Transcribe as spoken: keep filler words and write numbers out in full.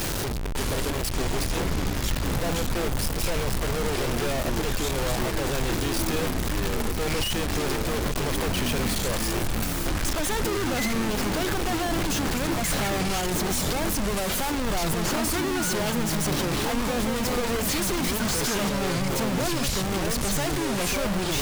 Картининской области. Данный полк специально сформирован для оперативного оказания действия помощи в ситуации. Спасатели должны иметь не только пожары тушитель, а скала анализа ситуации бывают самыми разными, особенно связаны с высотой. Они должны использовать все свои физические возможности, тем более, что много спасателей большой будущее.